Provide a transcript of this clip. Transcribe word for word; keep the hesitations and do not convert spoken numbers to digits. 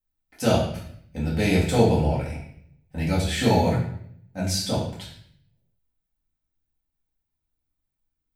It's up in the Bay of Tobermory, and he got ashore and stopped.